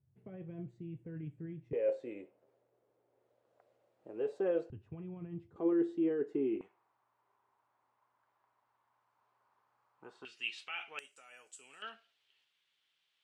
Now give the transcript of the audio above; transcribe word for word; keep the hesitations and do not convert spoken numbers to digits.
five M C thirty-three chassis. And this says the twenty-one inch color C R T. This is the spotlight dial tuner.